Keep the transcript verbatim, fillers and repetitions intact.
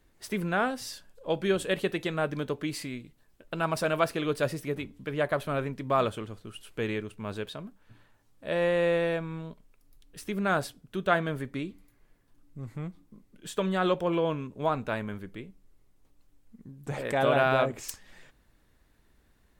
Steve Nash, ο οποίος έρχεται και να αντιμετωπίσει, να μας ανεβάσει και λίγο τις assist, γιατί παιδιά κάψαμε να δίνει την μπάλα σε όλους αυτούς τους περίεργους που μαζέψαμε. Ε, Steve Nash, two-time εμ βι πι. Mm-hmm. Στο μυαλό πολλών one-time εμ βι πι. Ε, καλά, τώρα... εντάξει.